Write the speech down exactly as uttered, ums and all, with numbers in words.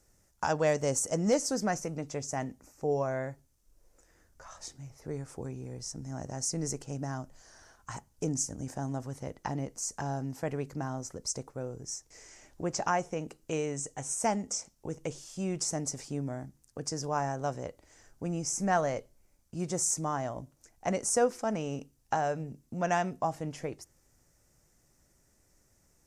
I wear this, and this was my signature scent for, gosh, maybe three or four years, something like that. As soon as it came out, I instantly fell in love with it, and it's um, Frederic Mal's Lipstick Rose, which I think is a scent with a huge sense of humor, which is why I love it. When you smell it, you just smile. And it's so funny um, when I'm often traipsed